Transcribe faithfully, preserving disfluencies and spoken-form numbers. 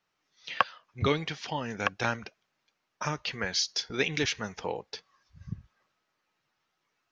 I'm going to find that damned alchemist, the Englishman thought.